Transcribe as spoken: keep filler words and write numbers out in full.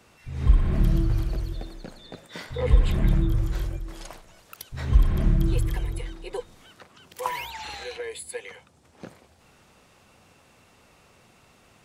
Есть, командир. Иду. Понял. Приближаюсь к целью.